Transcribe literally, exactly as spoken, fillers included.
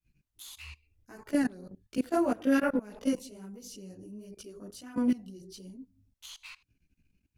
Akelo tye ka watwero rwatte i ceng abicel inge tyeko cam me dyeceng.